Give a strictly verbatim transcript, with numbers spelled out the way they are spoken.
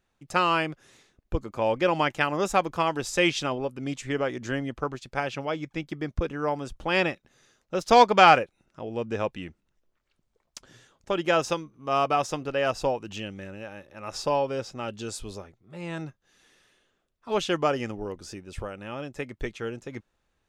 time, book a call, get on my calendar. Let's have a conversation. I would love to meet you, hear about your dream, your purpose, your passion, why you think you've been put here on this planet. Let's talk about it. I would love to help you. I thought you guys some, uh, about something today I saw at the gym, man. And I, and I saw this, and I just was like, man, I wish everybody in the world could see this right now. I didn't take a picture. I didn't take a